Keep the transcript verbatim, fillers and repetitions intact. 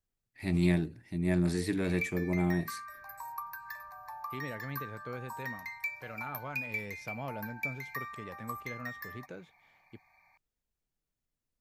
Genial, genial. No sé si lo has hecho alguna vez. Sí, mira que me interesa todo ese tema. Pero nada, Juan, eh, estamos hablando entonces porque ya tengo que ir a hacer unas cositas